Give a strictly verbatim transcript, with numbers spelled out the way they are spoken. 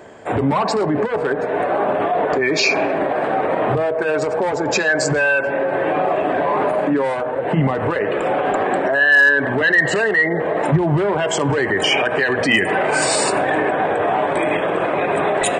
The marks will be perfect-ish, but there's of course a chance that your key might break. And when in training, you will have some breakage, I guarantee it.